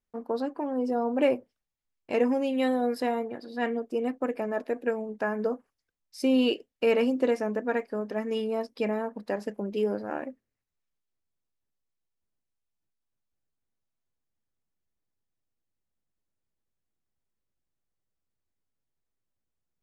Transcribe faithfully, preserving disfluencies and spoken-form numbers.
Son cosas como dice, hombre, eres un niño de once años, o sea, no tienes por qué andarte preguntando si eres interesante para que otras niñas quieran acostarse contigo, ¿sabes?